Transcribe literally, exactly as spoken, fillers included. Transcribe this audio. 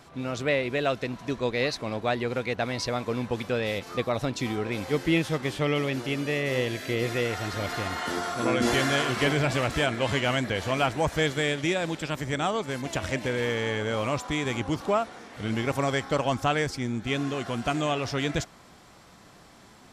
Nos ve y ve lo auténtico que es, con lo cual yo creo que también se van con un poquito de, de corazón churiurdín. Yo pienso que solo lo entiende el que es de San Sebastián. Solo lo entiende el que es de San Sebastián, lógicamente. Son las voces del día de muchos aficionados, de mucha gente de, de Donosti, de Guipúzcoa. En el micrófono de Héctor González, sintiendo y contando a los oyentes